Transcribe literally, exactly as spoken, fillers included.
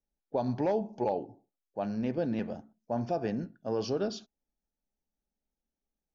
Quan plou, plou; quan neva, neva; quan fa vent, aleshores...